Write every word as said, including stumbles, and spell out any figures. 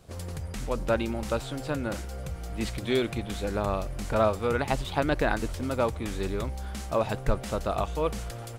boîte d'alimentation تن ديسك دور كيدوز على كرافور على حسب شحال ما كان عندك تما كاو كيدوز عليهم او واحد كابتاتا اخر